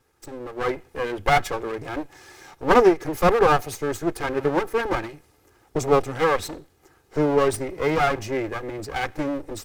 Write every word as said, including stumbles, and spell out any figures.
on the right is Batchelder again. One of the Confederate officers who attended, there weren't very many, was Walter Harrison, who was the A I G, that means Acting